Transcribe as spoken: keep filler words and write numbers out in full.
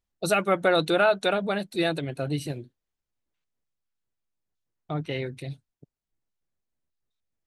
O sea, pero, pero tú eras, tú eras buen estudiante, me estás diciendo. Ok, ok.